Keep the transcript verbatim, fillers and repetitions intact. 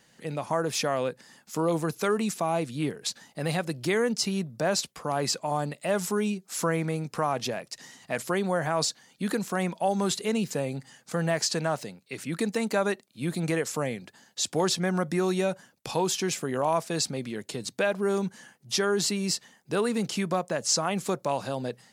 in the heart of Charlotte for over thirty-five years, and they have the guaranteed best price on every framing project. At Frame Warehouse, you can frame almost anything for next to nothing. If you can think of it, you can get it framed. Sports memorabilia, posters for your office, maybe your kid's bedroom, jerseys. They'll even cube up that signed football helmet